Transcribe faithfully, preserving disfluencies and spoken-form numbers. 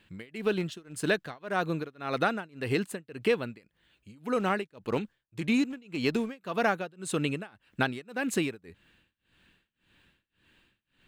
Medieval இன்சூரன்ஸ்ல cover ஆகுங்கிறதுனால தான் நான் இந்த ஹெல்த் சென்டருக்கே வந்தேன். இவ்ளோ நாளைக்கு அப்புறம் திடீர்னு நீங்க எதுவுமே கவர் ஆகாதுன்னு சொன்னீங்கன்னா நான் என்னதான் செய்யறது?